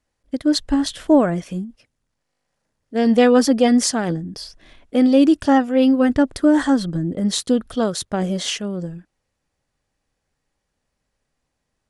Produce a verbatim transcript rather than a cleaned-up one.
It was past four, I think. Then there was again silence, and Lady Clavering went up to her husband and stood close by his shoulder.